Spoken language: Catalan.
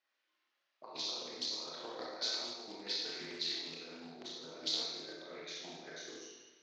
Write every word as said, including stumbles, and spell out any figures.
Els elements de la torre estan molt més definits i ordenats en alguns esdeveniments arquitectònics complexos.